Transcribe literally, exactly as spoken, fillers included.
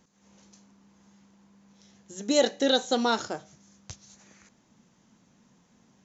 сбер ты росомаха